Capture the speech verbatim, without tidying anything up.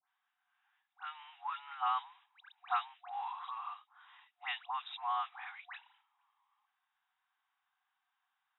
Lang, Tang Bohe, and Osma American.